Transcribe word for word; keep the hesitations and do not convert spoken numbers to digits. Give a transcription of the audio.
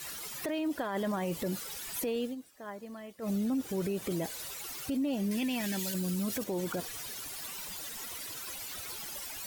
ഇത്രയും കാലമായിട്ടും സേവിങ്സ് കാര്യമായിട്ടൊന്നും കൂടിയിട്ടില്ല. പിന്നെ എങ്ങനെയാണ് നമ്മൾ മുന്നോട്ട് പോവുക?